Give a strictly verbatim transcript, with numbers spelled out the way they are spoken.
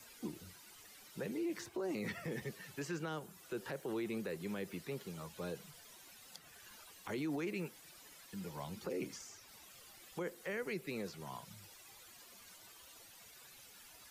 Let me explain. This is not the type of waiting that you might be thinking of, but are you waiting in the wrong place, where everything is wrong?